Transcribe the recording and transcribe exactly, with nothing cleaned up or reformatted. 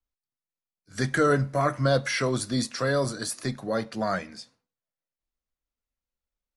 The current park map shows these trails as thick white lines.